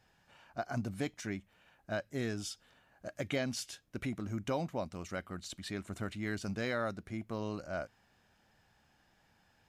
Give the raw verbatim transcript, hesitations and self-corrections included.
Uh, and the victory uh, is against the people who don't want those records to be sealed for thirty years, and they are the people uh,